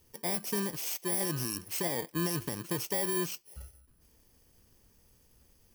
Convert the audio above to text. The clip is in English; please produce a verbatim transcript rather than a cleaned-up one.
Action strategy. So, Nathan, for starters,